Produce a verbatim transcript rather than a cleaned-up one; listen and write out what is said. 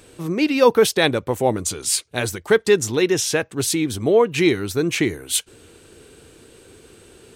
mediocre stand-up performances, as the Cryptids' latest set receives more jeers than cheers.